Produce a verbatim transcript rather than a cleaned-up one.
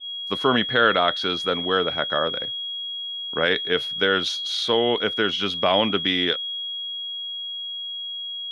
The Fermi paradox is then where the heck are they? Right? If there's so if there's just bound to be